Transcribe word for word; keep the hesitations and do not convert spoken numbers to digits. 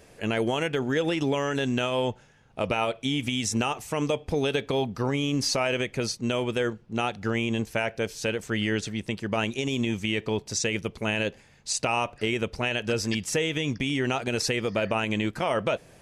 And I wanted to really learn and know about E Vs, not from the political green side of it, because no, they're not green. In fact, I've said it for years. If you think you're buying any new vehicle to save the planet, stop. A, the planet doesn't need saving. B, you're not going to save it by buying a new car. But